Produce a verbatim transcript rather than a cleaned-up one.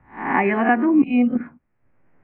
Aí ela tá dormindo.